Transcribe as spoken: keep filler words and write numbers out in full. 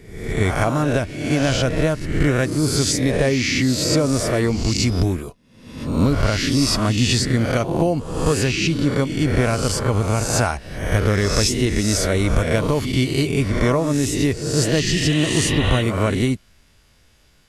команда, и наш отряд превратился в сметающую все на своем пути бурю. Мы прошлись магическим катком по защитникам императорского дворца, которые по степени своей подготовки и экипированности значительно уступали гвардейцам